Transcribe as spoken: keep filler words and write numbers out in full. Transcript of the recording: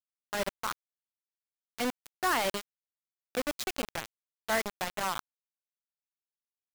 by the fox, and inside is a chicken run guarded by dogs.